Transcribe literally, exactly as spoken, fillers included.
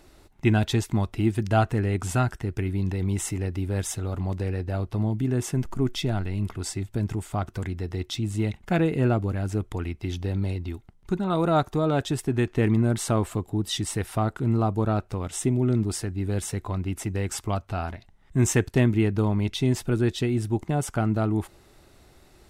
Din acest motiv, datele exacte privind emisiile diverselor modele de automobile sunt cruciale inclusiv pentru factorii de decizie care elaborează politici de mediu. Până la ora actuală, aceste determinări s-au făcut și se fac în laborator, simulându-se diverse condiții de exploatare. În septembrie două mii cincisprezece izbucnea scandalul